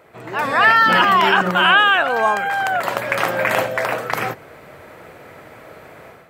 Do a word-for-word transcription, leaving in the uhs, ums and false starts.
All right. I love it.